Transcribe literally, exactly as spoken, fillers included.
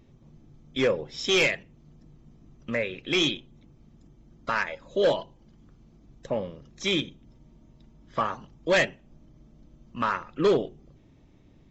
有限、美丽、百货、统计、访问、马路。